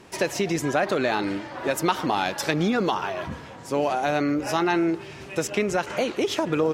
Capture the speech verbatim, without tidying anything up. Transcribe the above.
Jetzt hier diesen Salto lernen, jetzt mach mal, trainier mal. So, ähm, sondern das Kind sagt, ey, ich habe